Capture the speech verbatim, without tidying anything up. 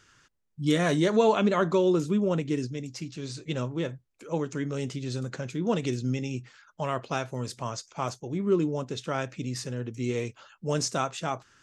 Yeah, yeah. Well, I mean, our goal is we want to get as many teachers, you know, we have over three million teachers in the country. We want to get as many on our platform as possible. We really want the Stride P D Center to be a one-stop shop